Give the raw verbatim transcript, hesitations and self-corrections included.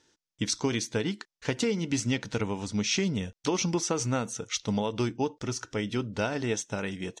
И вскоре старик, хотя и не без некоторого возмущения, должен был сознаться, что молодой отпрыск пойдет далее старой ветви.